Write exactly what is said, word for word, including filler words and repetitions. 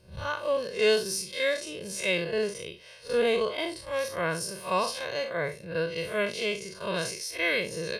is security and scalability to enable enterprise brands to foster and integrate and build differentiated commerce experiences